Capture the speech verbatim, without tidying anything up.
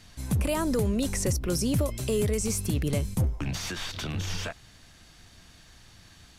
creando un mix esplosivo e irresistibile.